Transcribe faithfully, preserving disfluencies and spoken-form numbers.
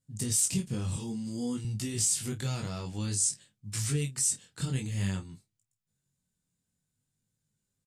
The skipper whom won this regatta was Briggs Cunningham.